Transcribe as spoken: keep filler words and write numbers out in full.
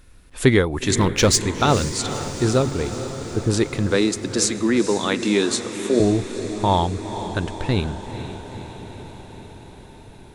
Figure which is not justly balanced is ugly, because it conveys the disagreeable ideas of fall, harm, and pain.